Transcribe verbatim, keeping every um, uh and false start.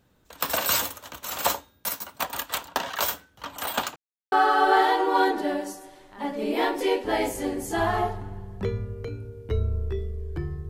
And wonders at the empty place inside.